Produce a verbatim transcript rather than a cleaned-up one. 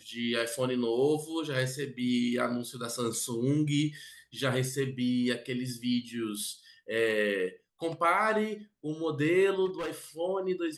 de iPhone novo, já recebi anúncio da Samsung, já recebi aqueles vídeos, é, compare o modelo do iPhone dois